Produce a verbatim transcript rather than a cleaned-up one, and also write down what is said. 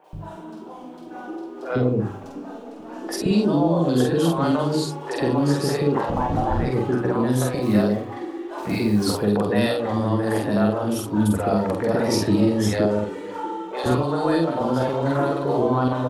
Claro. Sí, no, los seres humanos tenemos ese, eh, tenemos esa habilidad eh, de sobreponernos, ¿no? De generar nuestra propia resiliencia. Eso es muy bueno, vamos a un rato como humano.